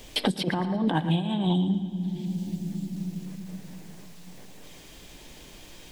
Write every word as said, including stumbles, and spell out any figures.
ちょっと違うもんだね。